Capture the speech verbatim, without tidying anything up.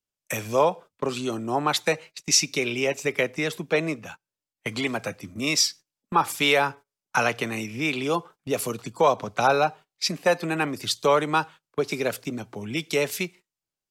Εδώ προσγειωνόμαστε στη Σικελία της δεκαετίας του πενήντα. Εγκλήματα τιμής, μαφία, αλλά και ένα ειδήλιο διαφορετικό από τα άλλα συνθέτουν ένα μυθιστόρημα που έχει γραφτεί με πολύ κέφι